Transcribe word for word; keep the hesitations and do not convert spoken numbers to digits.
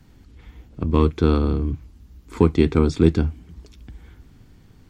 About uh, forty-eight hours later,